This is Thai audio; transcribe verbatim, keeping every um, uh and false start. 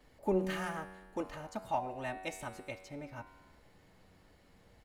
คุณทาคุณทาเจ้าของโรงแรม เอส สามสิบเอ็ด ใช่ไหมครับ